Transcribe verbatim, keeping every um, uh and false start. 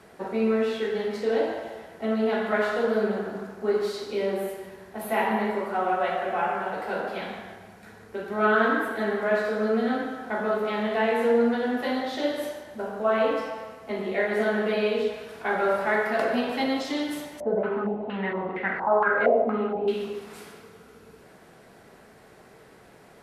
Reimmersured into it, and we have brushed aluminum, which is a satin nickel color like the bottom of a Coke can. The bronze and the brushed aluminum are both anodized aluminum finishes. The white and the Arizona beige are both hard coat paint finishes, so they can be painted a different color if need be.